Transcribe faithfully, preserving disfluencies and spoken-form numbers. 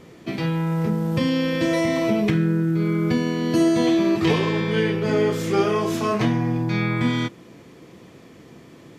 Comme une fleur fanée